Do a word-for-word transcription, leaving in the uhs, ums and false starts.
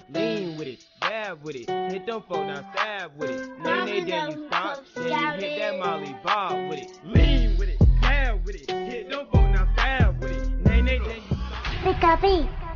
Lean with it, dab with it, hit them folk now, stab with it. Nay, nay, then you stop, then you hit that Molly Bob with it. Lean with it, dab with it, hit them folk now, stab with it. Nay, nay, then you stop.